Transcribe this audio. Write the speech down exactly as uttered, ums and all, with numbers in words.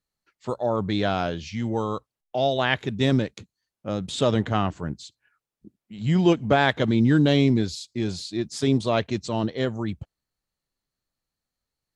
for R B Is. You were all academic uh, Southern Conference. You look back, I mean, your name is, is, it seems like it's on every